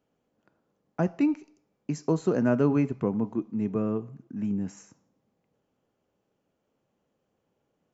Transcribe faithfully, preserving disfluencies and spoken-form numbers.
I think it's also another way to promote good neighbourliness